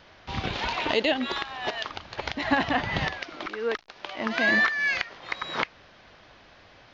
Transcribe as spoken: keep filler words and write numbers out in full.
How you doing? You look insane.